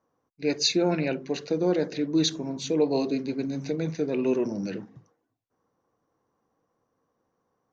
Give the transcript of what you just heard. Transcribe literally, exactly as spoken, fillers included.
Le azioni al portatore attribuiscono un solo voto indipendentemente dal loro numero.